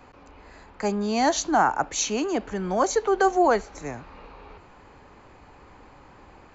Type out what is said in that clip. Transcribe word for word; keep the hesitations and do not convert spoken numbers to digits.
конечно общение приносит удовольствие